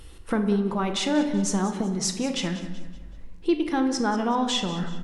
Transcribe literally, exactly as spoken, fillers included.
From being quite sure of himself and his future, he becomes not at all sure.